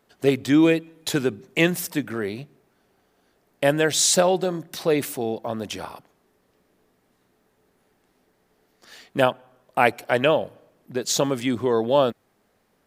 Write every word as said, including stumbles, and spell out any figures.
They do it to the nth degree, and they're seldom playful on the job. Now, I, I know that some of you who are one